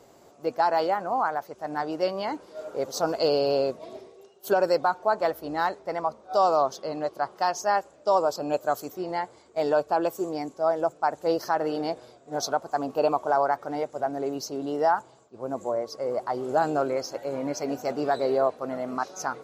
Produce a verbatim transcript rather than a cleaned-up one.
de cara ya, ¿no?, a las fiestas navideñas. Eh, son eh, flores de Pascua que al final tenemos todos en nuestras casas, todos en nuestras oficinas, en los establecimientos, en los parques y jardines. Y nosotros pues también queremos colaborar con ellos, pues dándole visibilidad y bueno, pues eh, ayudándoles en esa iniciativa que ellos ponen en marcha.